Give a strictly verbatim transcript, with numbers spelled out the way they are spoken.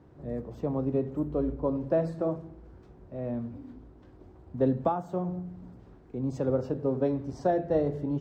eh, possiamo dire tutto il contesto eh, del passo che inizia al versetto ventisette e finisce